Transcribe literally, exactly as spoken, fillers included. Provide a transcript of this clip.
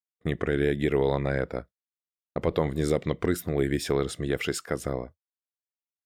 не прореагировала на это, а потом внезапно прыснула и, весело рассмеявшись, сказала: